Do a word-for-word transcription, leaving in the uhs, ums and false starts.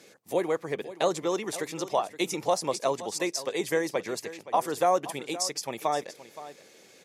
Void where prohibited. Eligibility restrictions apply. eighteen plus in most eligible states, but age varies by jurisdiction. Offer is valid between eight six twenty-five and